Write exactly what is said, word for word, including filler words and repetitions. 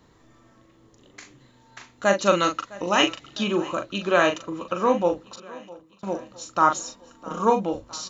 Котенок лайк Кирюха играет в Roblox Stars. Roblox.